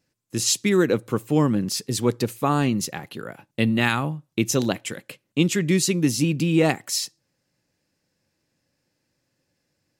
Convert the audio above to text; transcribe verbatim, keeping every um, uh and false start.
The spirit of performance is what defines Acura, and now it's electric. Introducing the Z D X.